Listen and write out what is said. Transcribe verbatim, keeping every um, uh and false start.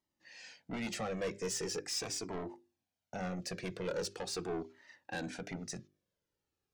really trying to make this as accessible um, to people as possible, and for people to